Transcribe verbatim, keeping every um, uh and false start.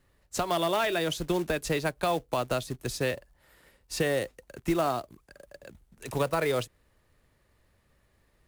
Samalla lailla, jos se tuntee, että se ei saa kauppaa taas sitten se, se tila, kuka tarjoaa